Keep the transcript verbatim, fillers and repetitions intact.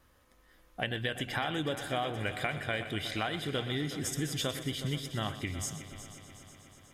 Eine vertikale Übertragung der Krankheit durch Laich oder Milch ist wissenschaftlich nicht nachgewiesen.